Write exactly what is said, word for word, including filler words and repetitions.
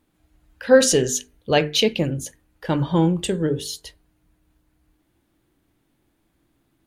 Curses, like chickens, come home to roost.